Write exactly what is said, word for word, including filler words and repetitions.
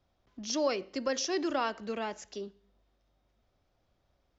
джой ты большой дурак дурацкий